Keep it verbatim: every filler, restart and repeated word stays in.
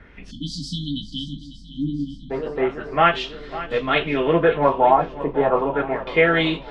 Bigger base as much. It might need a little bit more loss to get a little bit more carry.